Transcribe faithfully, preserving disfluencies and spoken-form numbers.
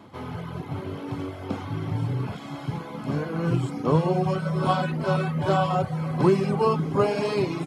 There is no one like our God. We will praise.